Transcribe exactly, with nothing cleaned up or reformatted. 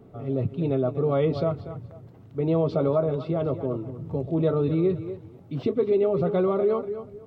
en la esquina, en la proa esa, veníamos al hogar de ancianos con, con Julia Rodríguez, y siempre que veníamos acá al barrio,